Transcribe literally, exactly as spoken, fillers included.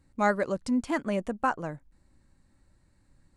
Margaret looked intently at the butler.